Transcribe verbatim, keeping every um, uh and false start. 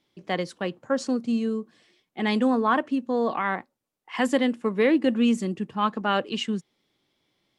that is quite personal to you. And I know a lot of people are hesitant for very good reason to talk about issues